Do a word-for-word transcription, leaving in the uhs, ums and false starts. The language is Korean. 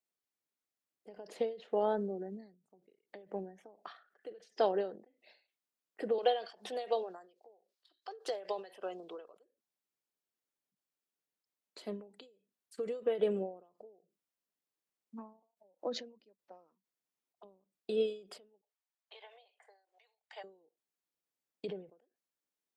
내가 제일 좋아하는 노래는 거기 앨범에서 아 근데 이거 진짜 어려운데. 그 노래랑 같은 앨범은 아니고 첫 번째 앨범에 들어있는 노래거든. 제목이 드류 베리모어라고 어. 어 제목 귀엽다. 어 이 제목 이름이 그 미국 배우 이름이거든.